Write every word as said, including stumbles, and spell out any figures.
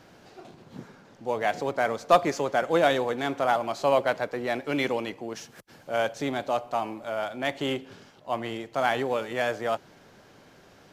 bolgár szótárhoz. Taki szótár olyan jó, hogy nem találom a szavakat, hát egy ilyen önironikus címet adtam neki, ami talán jól jelzi a